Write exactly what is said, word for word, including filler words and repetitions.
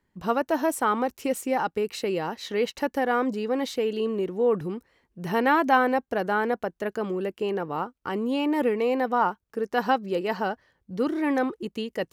भवतः सामर्थ्यस्य अपेक्षया श्रेष्ठतरां जीवनशैलीं निर्वोढुं धनादानप्रदानपत्रकमूलकेन वा अन्येन ऋणेन वा कृतः व्ययः दुर्ऋणम् इति कथ्यते।